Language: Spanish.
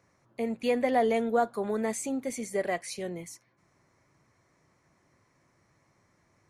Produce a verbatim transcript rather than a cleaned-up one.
Entiende la lengua como una síntesis de reacciones.